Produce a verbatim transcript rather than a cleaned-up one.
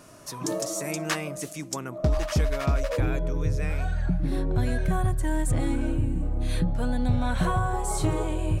With the same lanes, if you wanna pull the trigger, all you gotta do is aim. All you gotta do is aim. Pulling on my heartstrings.